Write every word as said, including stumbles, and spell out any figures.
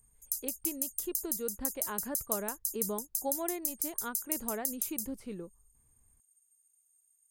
একটি নিক্ষিপ্ত যোদ্ধাকে আঘাত করা এবং কোমরের নিচে আঁকড়ে ধরা নিষিদ্ধ ছিল।